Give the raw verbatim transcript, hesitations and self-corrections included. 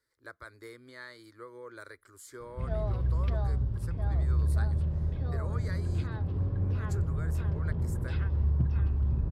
la pandemia y luego la reclusión y luego todo lo que pues, hemos vivido dos años. Pero hoy hay muchos lugares en Puebla que están